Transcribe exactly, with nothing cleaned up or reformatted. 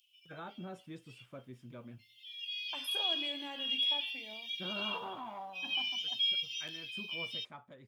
Verraten hast, wirst du sofort wissen, glaub mir. Ach so, Leonardo DiCaprio. Ah, eine zu große Klappe. Ich